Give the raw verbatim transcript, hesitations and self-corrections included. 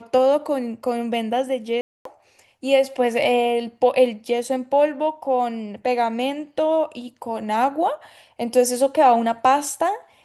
todo con, con vendas de yeso y después el, po- el yeso en polvo con pegamento y con agua. Entonces eso quedaba una pasta